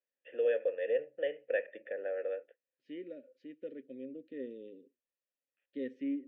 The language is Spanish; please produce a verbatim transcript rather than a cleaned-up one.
Sí lo voy a poner en, en práctica, la verdad. Sí, la, sí, te recomiendo que, que sí,